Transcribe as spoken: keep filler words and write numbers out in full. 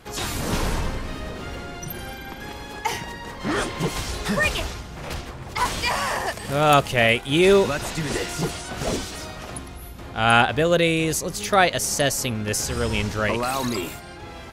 Bring it. Okay, you. Let's do this. Uh, abilities. Let's try assessing this Cerulean Drake. Allow me.